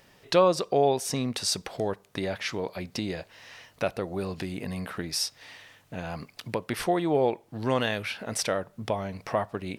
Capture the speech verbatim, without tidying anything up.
It does all seem to support the actual idea that there will be an increase. Um, but before you all run out and start buying property